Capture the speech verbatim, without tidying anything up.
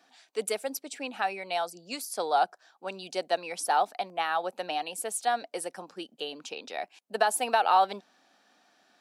The difference between how your nails used to look when you did them yourself and now with the Mani system is a complete game changer. The best thing about Olive and